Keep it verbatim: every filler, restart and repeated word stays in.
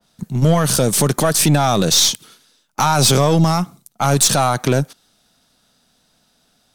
morgen voor de kwartfinales A S Roma uitschakelen.